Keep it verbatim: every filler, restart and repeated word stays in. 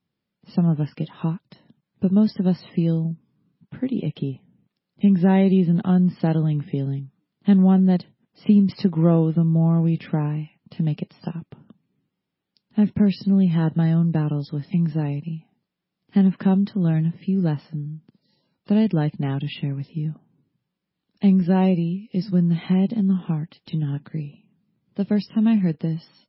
Some of us get hot, but most of us feel pretty icky. Anxiety is an unsettling feeling, and one that seems to grow the more we try to make it stop. I've personally had my own battles with anxiety, and have come to learn a few lessons that I'd like now to share with you. Anxiety is when the head and the heart do not agree. The first time I heard this,